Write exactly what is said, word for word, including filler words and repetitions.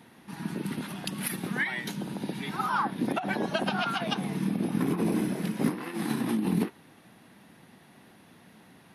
Three.